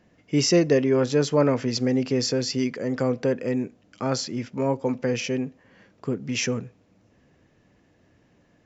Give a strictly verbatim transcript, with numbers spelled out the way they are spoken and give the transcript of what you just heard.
he said that it was just one of his many cases he encountered and asked if more compassion could be shown